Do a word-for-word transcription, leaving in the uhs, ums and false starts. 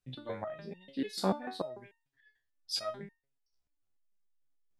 e tudo mais, e a gente só resolve, sabe?